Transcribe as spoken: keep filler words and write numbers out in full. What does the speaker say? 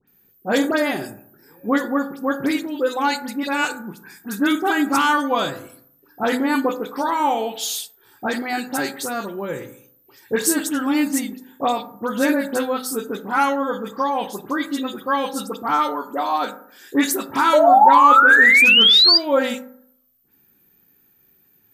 Amen. We're, we're, we're people that like to get out to do things our way. Amen. But the cross, amen, takes that away. As Sister Lindsay uh, presented to us that the power of the cross, the preaching of the cross is the power of God. It's the power of God that is to destroy